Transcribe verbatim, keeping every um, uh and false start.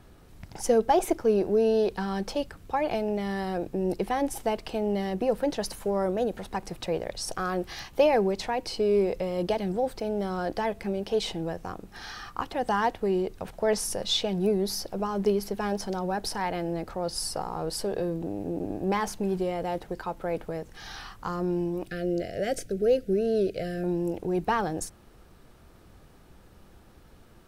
So basically, we uh, take part in uh, events that can uh, be of interest for many prospective traders, and there we try to uh, get involved in uh, direct communication with them. After that, we of course uh, share news about these events on our website and across uh, so, uh, mass media that we cooperate with, um, and that's the way we um, we balance.